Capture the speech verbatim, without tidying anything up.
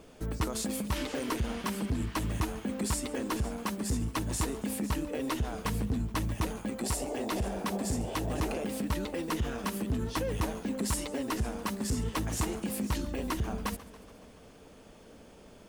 Cause if you do anyhow, if you do anyhow, you can see anyhow, you see. I say if you do anyhow, if you do anyhow, you can see anyhow, you see. My nigga, if you do anyhow, if you do anyhow, you can see anyhow, you see. I say if you do anyhow.